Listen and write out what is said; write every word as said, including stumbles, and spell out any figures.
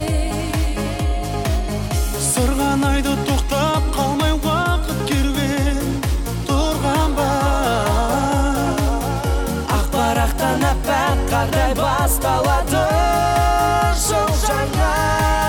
Сырғанайды тоқтап қалмай уақыт керуен тұрған ба, ақ парақтан аппақ қардай басталады жыл жаңа.